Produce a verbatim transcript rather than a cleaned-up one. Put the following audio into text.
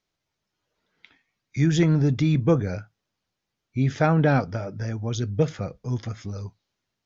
Using the debugger, he found out that there was a buffer overflow.